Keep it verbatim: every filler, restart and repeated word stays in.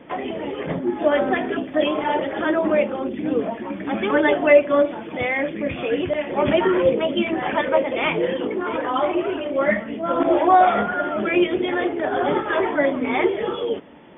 So it's like a place, a tunnel where it goes through. I think or like where it goes there for shade. Or maybe we can make it into kind of like a net. Well, we're using like the other stuff for a net.